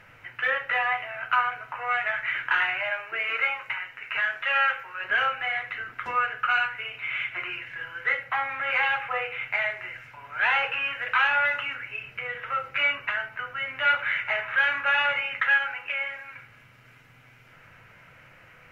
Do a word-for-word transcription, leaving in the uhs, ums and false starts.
The diner on the corner, I am waiting at the counter for the man to pour the coffee, and he fills it only halfway, and before I even argue, he is looking out the window at somebody coming in.